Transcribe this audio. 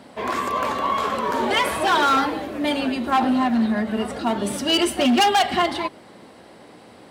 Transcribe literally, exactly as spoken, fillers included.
This song, many of you probably haven't heard, but it's called The Sweetest Thing. Y'all like country?